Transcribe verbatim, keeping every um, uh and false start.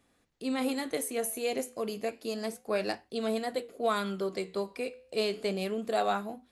Imagínate si así eres ahorita aquí en la escuela, imagínate cuando te toque eh, tener un trabajo